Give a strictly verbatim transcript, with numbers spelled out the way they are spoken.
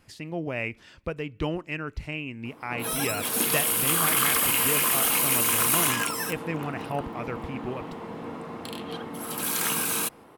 single way, but they don't entertain the idea that they might have to give up some of their money if they want to help other people